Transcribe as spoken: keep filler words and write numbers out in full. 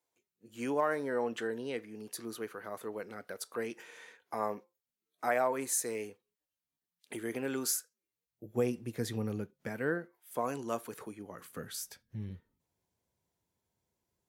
you are in your own journey. If you need to lose weight for health or whatnot, that's great. Um, I always say, if you're going to lose weight because you want to look better, fall in love with who you are first. Mm.